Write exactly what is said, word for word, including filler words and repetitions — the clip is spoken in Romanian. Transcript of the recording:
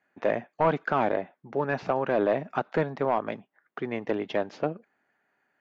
De oricare, bune sau rele, atârni de oameni, prin inteligență,